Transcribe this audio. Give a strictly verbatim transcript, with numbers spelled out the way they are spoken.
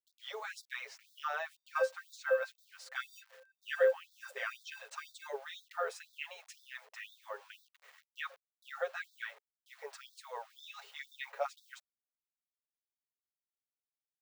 U S-based live customer service from Discover. Everyone has the option to talk to a real person anytime, day or night. Yep, you heard that right. You can talk to a real human customer